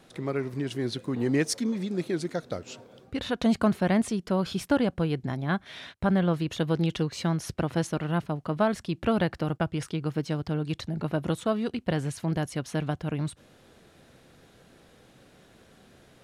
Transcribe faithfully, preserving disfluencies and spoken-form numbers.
Ale również w języku niemieckim i w innych językach także. Pierwsza część konferencji to historia pojednania. Panelowi przewodniczył ksiądz profesor Rafał Kowalski, prorektor Papieskiego Wydziału Teologicznego we Wrocławiu i prezes Fundacji Obserwatorium.